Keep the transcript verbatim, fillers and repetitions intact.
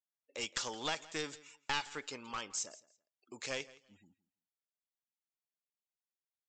a collective African mindset. Okay? Mm-hmm.